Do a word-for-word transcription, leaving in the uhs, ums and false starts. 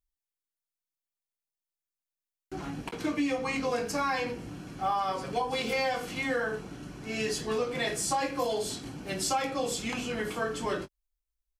Could be a wiggle in time. Uh, what we have here is we're looking at cycles, and cycles usually refer to a